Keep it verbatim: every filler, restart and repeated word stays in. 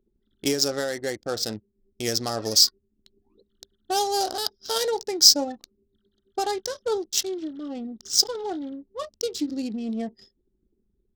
He is a very great person. He is marvelous. Well, uh, I don't think so. But I doubt it'll change your mind. So I'm wondering, why did you leave me in here?